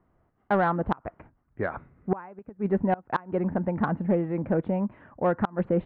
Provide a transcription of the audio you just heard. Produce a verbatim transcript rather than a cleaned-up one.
around the topic. Yeah. Why? Because we just know if I'm getting something concentrated in coaching or a conversation